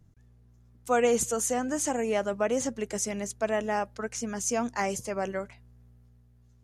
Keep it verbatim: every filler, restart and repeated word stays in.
Por esto se han desarrollado varias aplicaciones para la aproximación a este valor.